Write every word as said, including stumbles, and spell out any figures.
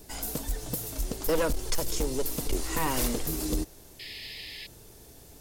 Let us touch you with the hand.